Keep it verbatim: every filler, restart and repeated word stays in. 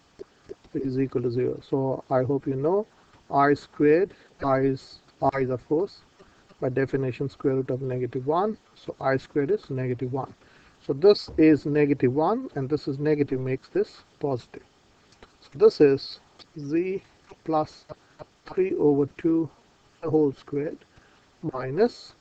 is equal to zero. So I hope you know r squared, r is, r is of course by definition square root of negative one, so r squared is negative one. So this is negative one and this is negative, makes this positive. So this is z plus three over two the whole squared minus